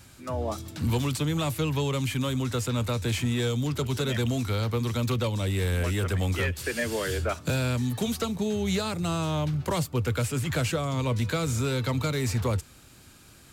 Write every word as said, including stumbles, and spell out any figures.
nouă. Vă mulțumim la fel, vă urăm și noi multă sănătate și multă putere de muncă, pentru că întotdeauna e, e de muncă. Este nevoie, da. Cum stăm cu iarna proaspătă, ca să zic așa, la Bicaz, cam care e situația?